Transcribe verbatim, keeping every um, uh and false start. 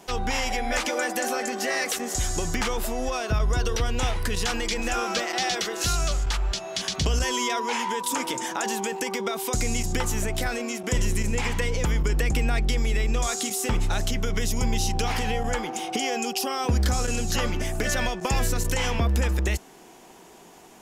Big and make your ass dance like the Jacksons. But be broke for what? I'd rather run up, cause young nigga never been average. But lately I really been tweaking. I just been thinking about fucking these bitches and counting these bitches. These niggas they envy, but they cannot get me. They know I keep semi. I keep a bitch with me, she darker than Remy. He a neutron, we callin' him Jimmy. Bitch, I'm a boss, I stay on my pimpin'.